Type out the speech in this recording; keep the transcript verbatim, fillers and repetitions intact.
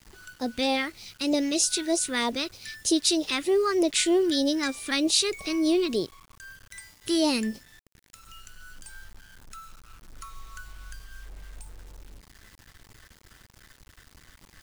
a bear, and a mischievous rabbit, teaching everyone the true meaning of friendship and unity. The end.